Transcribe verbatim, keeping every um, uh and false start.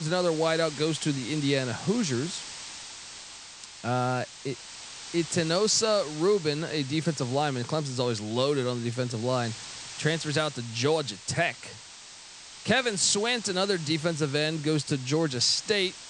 Another wideout goes to the Indiana Hoosiers. Uh, it, Itanosa Rubin, a defensive lineman. Clemson's always loaded on the defensive line. Transfers out to Georgia Tech. Kevin Swint, another defensive end, goes to Georgia State.